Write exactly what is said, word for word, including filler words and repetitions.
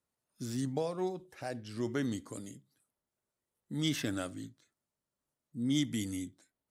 زیبا رو تجربه می کنید، می شنوید، می بینید.